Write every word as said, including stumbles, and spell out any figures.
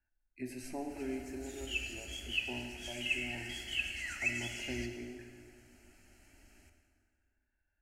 is a song written in Russia, performed by Joan Armatrading.